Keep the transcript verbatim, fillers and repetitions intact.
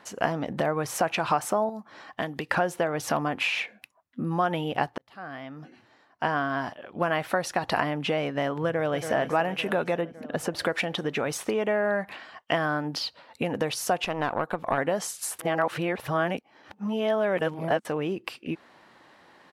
I mean, there was such a hustle, and because there was so much money at the time, uh, when I first got to I M J, they literally, literally said, why don't you go get a, a subscription to the Joyce Theater? And, you know, there's such a network of artists. And here, twenty a week.